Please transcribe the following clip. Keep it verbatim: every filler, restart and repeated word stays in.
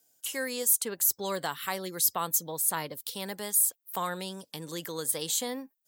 Curious to explore the highly responsible side of cannabis, farming, and legalization?